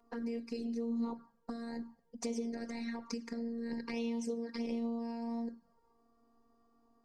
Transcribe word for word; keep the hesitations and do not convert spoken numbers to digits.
Bằng điều kiện du học uh, cho trình độ đại học thì cần uh, ai eo, dùng ai eo uh,